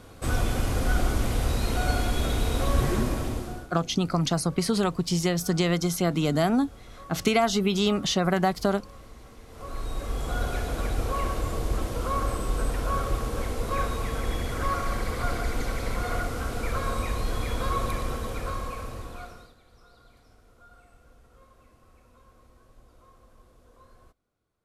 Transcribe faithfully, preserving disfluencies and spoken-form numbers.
ročníkom časopisu z roku devätnásťstodeväťdesiatjeden a v tiráži vidím šéfredaktor